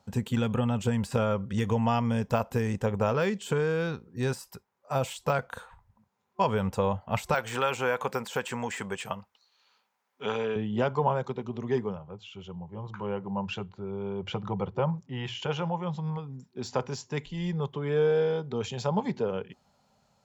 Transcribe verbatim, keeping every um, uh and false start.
tyki LeBrona Jamesa, jego mamy, taty i tak dalej, czy jest aż tak, powiem to, aż tak źle, że jako ten trzeci musi być on? Ja go mam jako tego drugiego nawet, szczerze mówiąc, bo ja go mam przed, przed Gobertem i szczerze mówiąc on statystyki notuje dość niesamowite.